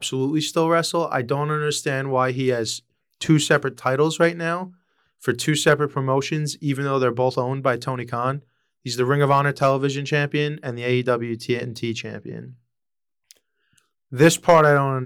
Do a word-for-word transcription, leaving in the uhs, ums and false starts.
absolutely still wrestle. I don't understand why he has two separate titles right now for two separate promotions, even though they're both owned by Tony Khan. He's the Ring of Honor television champion and the A E W T N T champion. This part I don't